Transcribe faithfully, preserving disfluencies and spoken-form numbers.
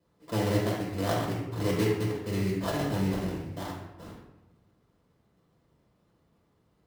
Como esta clase debes experimentar con la libertad.